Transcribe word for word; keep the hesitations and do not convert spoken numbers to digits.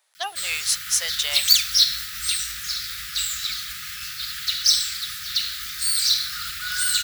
No news, said Jane.